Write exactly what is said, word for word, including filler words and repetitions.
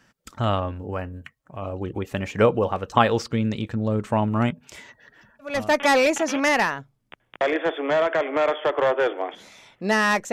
Um, when uh, we, we finish it up, we'll have a title screen that you can load from, right? Βουλευτά, καλή σας ημέρα. Καλή σας ημέρα, καλημέρα στους ακροατές μας. Να